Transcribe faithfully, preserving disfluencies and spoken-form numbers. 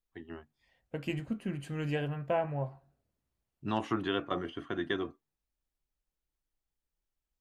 entre guillemets. Ok, du coup, tu, tu me le dirais même pas à moi. Non, je te le dirai pas, mais je te ferai des cadeaux.